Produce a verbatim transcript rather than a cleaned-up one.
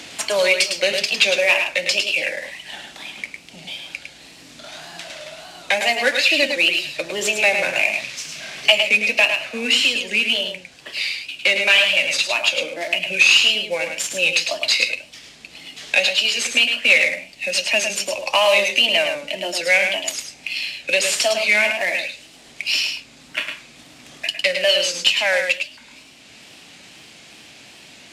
the way to lift each other up and take care. As I work through the grief of losing my mother, I think about who she is leaving in my hands to watch over and who she wants me to look to. As Jesus made clear, his presence will always be known in those around us, but is still here on earth, and those in charge